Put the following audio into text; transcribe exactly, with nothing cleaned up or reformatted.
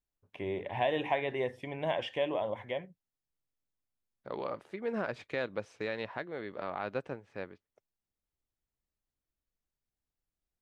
اوكي، هل الحاجة ديت في منها اشكال واحجام؟ هو في منها اشكال، بس يعني حجم بيبقى عادة ثابت.